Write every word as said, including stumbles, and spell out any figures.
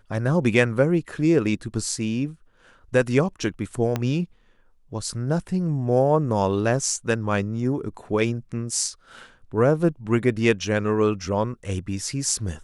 I now began very clearly to perceive that the object before me was nothing more nor less than my new acquaintance, Brevet Brigadier General John A B C Smith.